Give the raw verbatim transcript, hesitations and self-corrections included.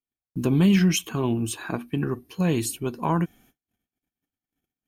The major stones have been replaced with artificial